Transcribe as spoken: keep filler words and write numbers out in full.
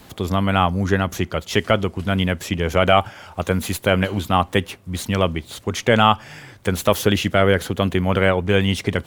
To znamená, může například čekat, dokud na ní nepřijde řada a ten systém neuzná, teď bys měla být spočtená. Ten stav se liší právě, jak jsou tam ty modré obdélníčky, tak